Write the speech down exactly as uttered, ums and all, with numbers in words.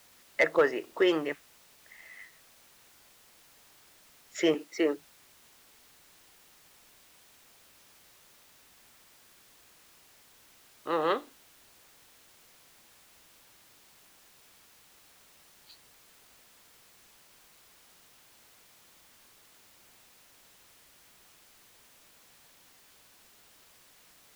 È così, quindi sì, sì. Mhm.